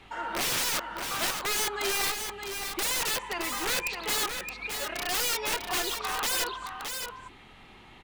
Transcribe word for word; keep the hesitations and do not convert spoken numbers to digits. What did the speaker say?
Пересердечки, Реня,